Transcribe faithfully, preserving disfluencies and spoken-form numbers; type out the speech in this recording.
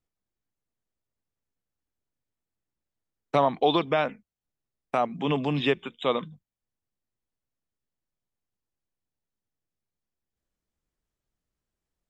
Tamam, olur, ben tamam, bunu bunu cepte tutalım.